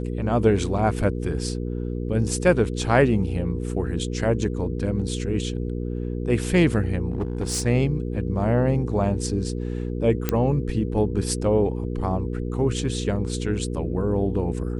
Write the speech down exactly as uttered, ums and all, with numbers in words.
and others laugh at this, but instead of chiding him for his tragical demonstration, they favor him with the same admiring glances that grown people bestow upon precocious youngsters the world over.